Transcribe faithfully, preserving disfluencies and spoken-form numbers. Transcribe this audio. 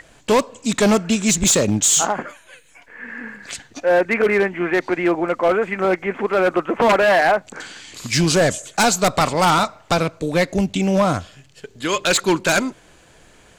Tot i que no et diguis Vicenç. Ah. Eh, digue-li a en Josep que digui alguna cosa, si no d'aquí ens fotrà de tots a fora, eh? Josep, has de parlar per poder continuar. Jo, escoltant,